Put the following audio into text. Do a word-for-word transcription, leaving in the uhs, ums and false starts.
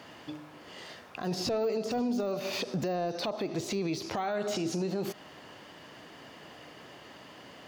And so in terms of the topic, the series, priorities moving forward,